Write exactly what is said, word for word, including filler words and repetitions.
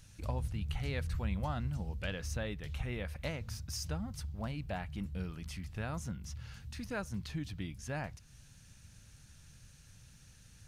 of the K F twenty-one, or better say the K F X, starts way back in early two thousands, two thousand two to be exact.